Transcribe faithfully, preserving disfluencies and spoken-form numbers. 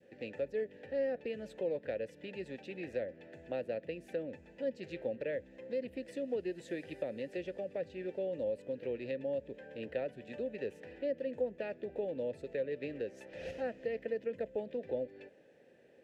O que tem que fazer é apenas colocar as pilhas e utilizar. Mas atenção, antes de comprar, verifique se o modelo do seu equipamento seja compatível com o nosso controle remoto. Em caso de dúvidas, entre em contato com o nosso televendas. A Tecla Eletrônica ponto com.